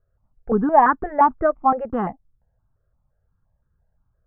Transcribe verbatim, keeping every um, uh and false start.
புது apple laptop வாங்கிட்டேன்.